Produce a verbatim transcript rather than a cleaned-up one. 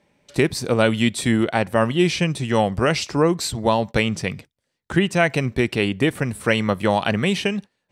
Tips allow you to add variation to your brush strokes while painting. Krita can pick a different frame of your animation,